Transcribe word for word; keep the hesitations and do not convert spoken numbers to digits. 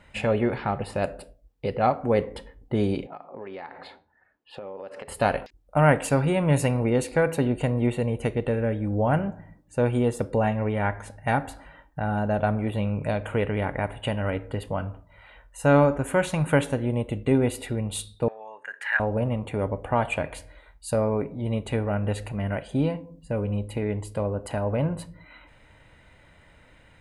show you how to set it up with the uh, React. So let's get started. Alright, so here I'm using V S Code, so you can use any ticket data you want. So here's a blank React apps uh, that I'm using uh, Create React app to generate this one. So the first thing first that you need to do is to install the Tailwind into our projects. So you need to run this command right here. So we need to install the Tailwind.